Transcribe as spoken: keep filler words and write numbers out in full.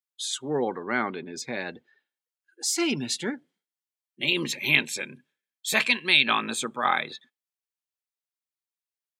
swirled around in his head. Say, mister. Name's Hanson. Second mate on the Surprise.